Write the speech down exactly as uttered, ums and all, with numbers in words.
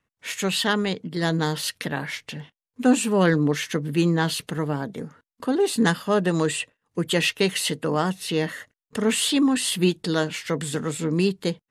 що саме для нас краще. Дозвольмо, щоб він нас провадив. Коли знаходимось у тяжких ситуаціях, просімо світла, щоб зрозуміти,